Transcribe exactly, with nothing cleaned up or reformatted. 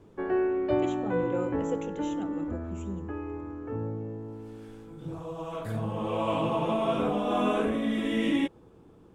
Fish ball noodle is a traditional local cuisine.